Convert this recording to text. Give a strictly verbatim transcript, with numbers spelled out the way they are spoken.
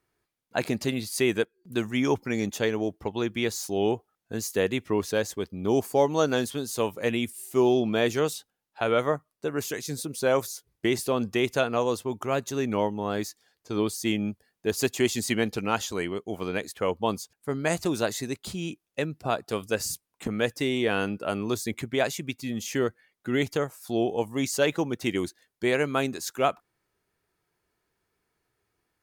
I continue to say that the reopening in China will probably be a slow and steady process with no formal announcements of any full measures. However, the restrictions themselves, based on data and others, will gradually normalise to those seen the situation seen internationally over the next twelve months. For metals, actually, the key impact of this committee and, and loosening could be actually be to ensure greater flow of recycled materials. Bear in mind that scrap